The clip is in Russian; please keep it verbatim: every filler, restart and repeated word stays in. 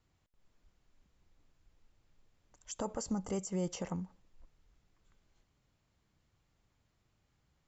что посмотреть вечером